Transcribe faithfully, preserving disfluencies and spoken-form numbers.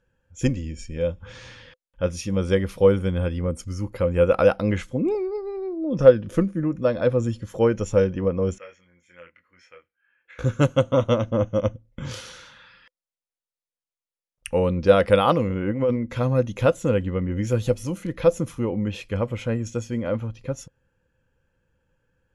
Sindis, ja. Hat sich immer sehr gefreut, wenn halt jemand zu Besuch kam. Die hatte alle angesprungen und halt fünf Minuten lang einfach sich gefreut, dass halt jemand Neues da ist und den sie halt begrüßt hat. Und ja, keine Ahnung, irgendwann kam halt die Katzenallergie bei mir. Wie gesagt, ich habe so viele Katzen früher um mich gehabt, wahrscheinlich ist deswegen einfach die Katze.